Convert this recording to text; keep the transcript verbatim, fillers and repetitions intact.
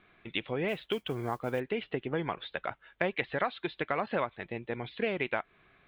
Foyees tutvume aga veel teistegi võimalustega. Väikeste raskustega lasevad need end demonstreerida